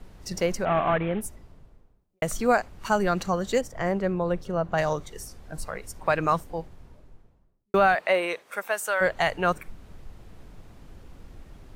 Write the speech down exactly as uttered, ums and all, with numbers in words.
today to our audience. Yes, you are a paleontologist and a molecular biologist. I'm sorry, it's quite a mouthful. You are a professor at North